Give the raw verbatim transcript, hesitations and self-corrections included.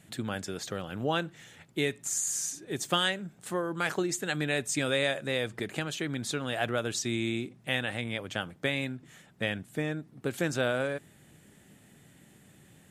two minds of the storyline. One, it's it's fine for Michael Easton. I mean, it's you know they they have good chemistry. I mean, certainly I'd rather see Anna hanging out with John McBain than Finn, but Finn's a